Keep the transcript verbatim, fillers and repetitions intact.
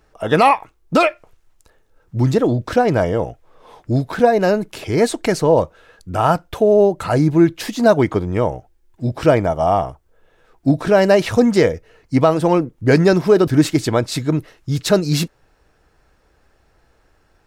알겠나? 네! 문제는 우크라이나예요. 우크라이나는 계속해서 나토 가입을 추진하고 있거든요. 우크라이나가. 우크라이나의 현재, 이 방송을 몇 년 후에도 들으시겠지만 지금 이천이십